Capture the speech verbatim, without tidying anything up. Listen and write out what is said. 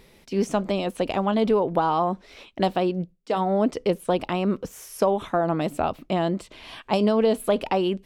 do something, it's like I want to do it well. And if I don't, it's like I am so hard on myself. And I notice like I